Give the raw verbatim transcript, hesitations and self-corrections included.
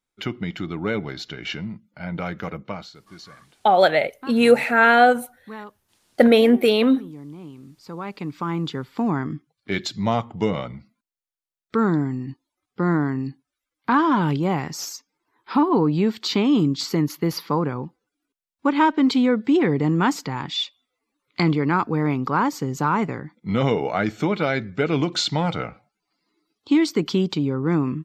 took me to the railway station, and I got a bus at this end. All of it. Uh-huh. You have well, the main theme. Tell me your name so I can find your form. It's Mark Byrne. Byrne. Byrne. Ah, yes. Oh, you've changed since this photo. What happened to your beard and mustache? And you're not wearing glasses either. No, I thought I'd better look smarter. Here's the key to your room.